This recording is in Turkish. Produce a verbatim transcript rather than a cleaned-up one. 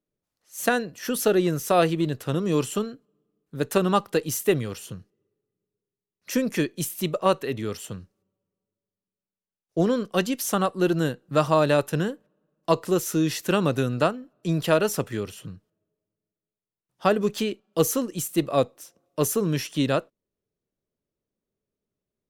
Sen şu sarayın sahibini tanımıyorsun ve tanımak da istemiyorsun. Çünkü istibad ediyorsun. Onun acip sanatlarını ve halatını akla sığıştıramadığından inkara sapıyorsun. Halbuki asıl istibad, asıl müşkilat,